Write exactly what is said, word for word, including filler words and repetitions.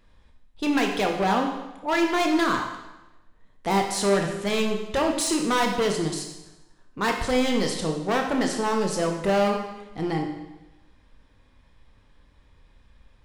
He might get well, or he might not. That sort of thing don't suit my business. My plan is to work them as long as they'll go, and then